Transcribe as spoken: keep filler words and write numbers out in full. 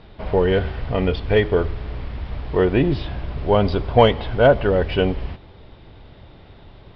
for you on this paper, where these ones that point that direction